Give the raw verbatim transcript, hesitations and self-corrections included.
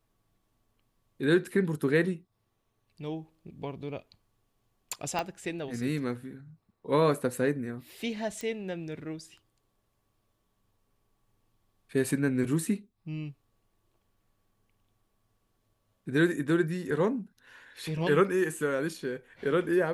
ايه ده، بتتكلم برتغالي؟ نو برضو لا. اساعدك سنة يعني ايه بسيطة. ما في؟ اه طب ساعدني اه. فيها سنة من الروسي. فيها سنة من الروسي؟ امم. الدولة دي الدولة دي ايران؟ ايران؟ ايران ايه؟ اس- معلش. ايران ايه يا عم؟